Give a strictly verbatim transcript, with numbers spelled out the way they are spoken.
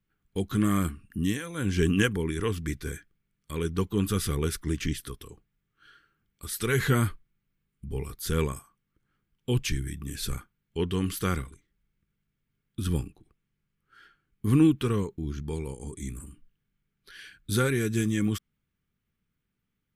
Okná nie len, že neboli rozbité, ale dokonca sa leskli čistotou. A strecha bola celá. Očividne sa o dom starali. Zvonku. Vnútro už bolo o inom. Zariadenie muselo